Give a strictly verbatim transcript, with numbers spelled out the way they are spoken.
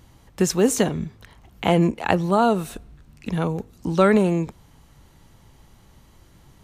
this wisdom. And I love, you know, learning